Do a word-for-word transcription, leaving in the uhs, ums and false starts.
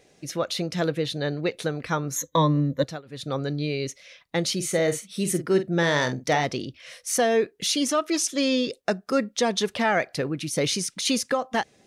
He's watching television and Whitlam comes on the television on the news and she he says, he's a good man, Daddy. So she's obviously a good judge of character, would you say? She's she's got that